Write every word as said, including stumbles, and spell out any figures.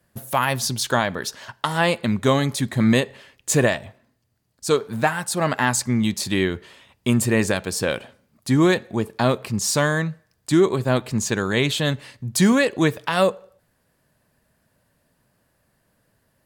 five subscribers. I am going to commit today. So that's what I'm asking you to do in today's episode. Do it without concern. Do it without consideration. Do it without